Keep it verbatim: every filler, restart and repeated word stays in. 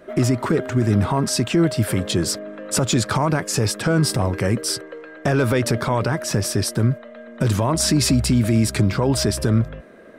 is equipped with enhanced security features such as card access turnstile gates, elevator card access system, advanced C C T Vs control system,